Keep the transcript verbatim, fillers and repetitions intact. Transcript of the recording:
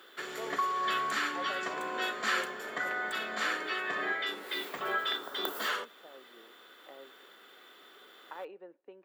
I even think